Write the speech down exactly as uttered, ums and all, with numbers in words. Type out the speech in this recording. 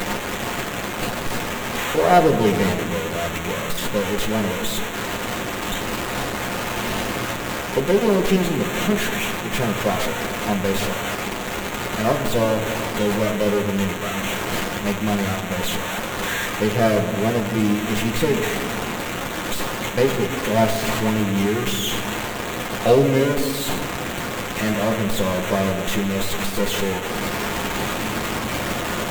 Probably Vanderbilt, I would guess, but it's one of those. But they're the only teams in the country that turn profit on baseball. In Arkansas, they've got better than anybody. Make money off baseball. They've had one of the, if you take basically the last twenty years, Ole Miss and Arkansas are probably the two most successful